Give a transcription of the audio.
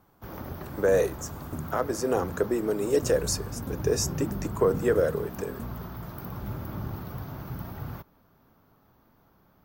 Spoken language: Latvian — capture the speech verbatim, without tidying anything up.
Beidz. Abi zinām, ka biji mani ieķērusies, bet es tik tikko ievēroju tevi.